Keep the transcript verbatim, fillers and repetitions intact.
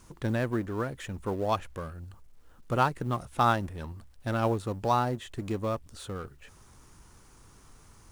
looked in every direction for Washburn, but I could not find him, and I was obliged to give up the search.